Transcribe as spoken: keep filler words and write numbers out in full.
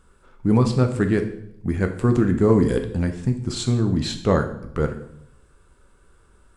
We must not forget we have further to go yet, and I think the sooner we start, the better.